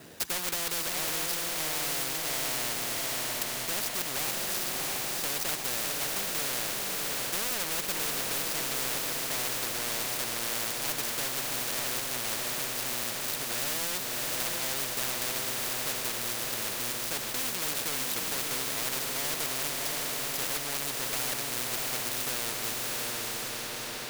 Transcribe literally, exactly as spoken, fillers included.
discovered all those artists on uh, Dustin Rocks. So it's like a, I think they're, they're a record label based somewhere across the world somewhere. I discovered these artists in like twenty twelve, and I've always downloaded them and kept their music on repeat. So please make sure you support those artists. All the links to everyone who provides music for the show is